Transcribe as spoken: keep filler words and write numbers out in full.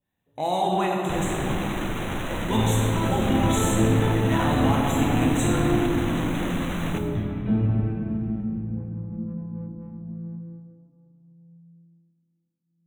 All went differently. It looks hopeless. Now watch the answer.